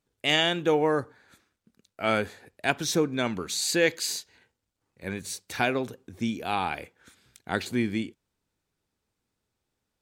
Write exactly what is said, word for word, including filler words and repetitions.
and or uh, episode number six, and it's titled The Eye. Actually, the